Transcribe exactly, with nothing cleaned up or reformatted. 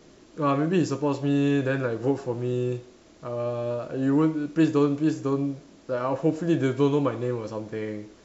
uh maybe he supports me then like vote for me uh you won't please don't please don't like hopefully they don't know my name or something